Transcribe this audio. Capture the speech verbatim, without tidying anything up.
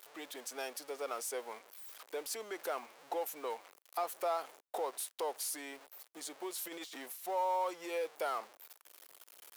April twenty-ninth two thousand seven. Dem still make am governor after court talk say e suppose finish a four-year term.